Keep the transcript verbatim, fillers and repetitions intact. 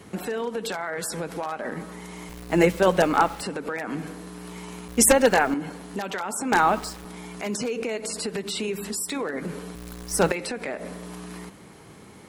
Fill the jars with water. And they filled them up to the brim. He said to them, now draw some out and take it to the chief steward. So they took it.